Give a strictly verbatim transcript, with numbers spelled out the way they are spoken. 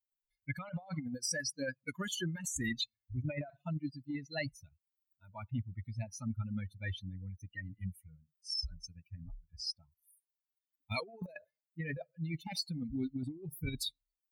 The kind of argument that says that the Christian message was made up hundreds of years later uh, by people because they had some kind of motivation, they wanted to gain influence, and so they came up with this stuff. Uh, all that, you know, the New Testament was, was authored